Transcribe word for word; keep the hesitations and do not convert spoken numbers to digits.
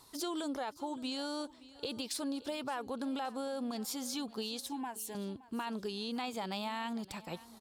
जौ लोंग्राखौ बियो एडिक्शननिफ्राय बारग'दोंब्लाबो मोनसे जिउ गैयै समाजजों मान गैयै नायजानाया आंनि थाखाय